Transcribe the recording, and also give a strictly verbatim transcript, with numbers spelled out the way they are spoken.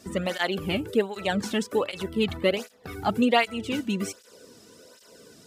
जिम्मेदारी है कि वो यंगस्टर्स को एजुकेट करे। अपनी राय दीजिए। बीबीसी